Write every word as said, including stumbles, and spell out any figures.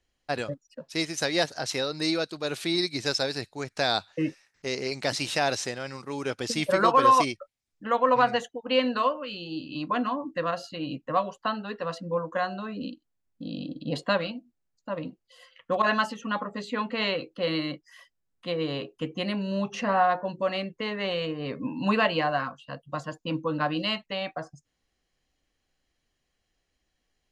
Claro. Sí, sí, sabías hacia dónde iba tu perfil, quizás a veces cuesta Sí. eh, encasillarse, ¿no? En un rubro Sí, pero específico, luego pero lo sí. luego lo vas Mm, descubriendo y y bueno, te vas y te va gustando y te vas involucrando y y y está bien, está bien. Luego, además, es una profesión que que que que tiene mucha componente de muy variada, o sea, tú pasas tiempo en gabinete, pasas